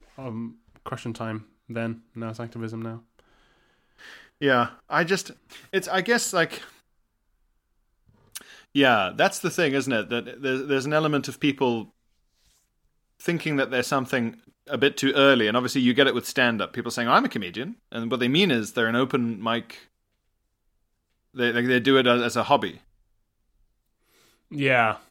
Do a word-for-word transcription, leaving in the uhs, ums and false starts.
um, Question Time then. Now it's Activism now. Yeah, I just, it's, I guess, like, yeah, that's the thing, isn't it? That there's an element of people thinking that there's something a bit too early, and obviously you get it with stand-up. People saying, oh, I'm a comedian, and what they mean is they're an open mic, they, like, they do it as a hobby. Yeah.